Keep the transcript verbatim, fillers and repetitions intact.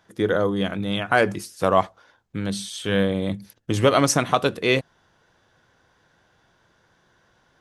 كتير قوي يعني، عادي الصراحة. مش مش ببقى مثلا حاطط ايه